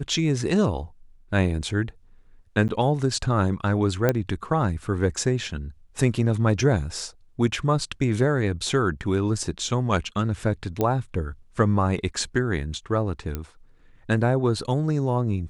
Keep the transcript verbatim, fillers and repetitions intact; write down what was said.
"But she is ill," I answered, and all this time I was ready to cry for vexation, thinking of my dress, which must be very absurd to elicit so much unaffected laughter from my experienced relative, and I was only longing